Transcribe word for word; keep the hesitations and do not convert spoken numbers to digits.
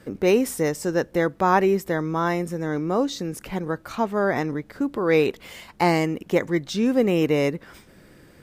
basis so that their bodies, their minds, and their emotions can recover and recuperate and get rejuvenated